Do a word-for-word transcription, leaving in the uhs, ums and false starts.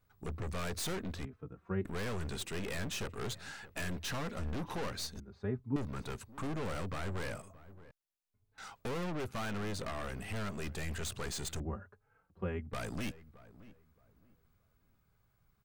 would provide certainty for the freight rail industry and shippers and chart a new course in the safe movement of crude oil by rail. Oil refineries are inherently dangerous places to work, plagued by leaks.